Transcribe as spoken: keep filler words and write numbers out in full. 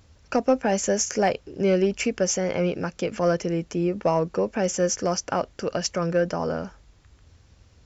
copper prices slide nearly three percent amid market volatility while gold prices lost out to A stronger dollar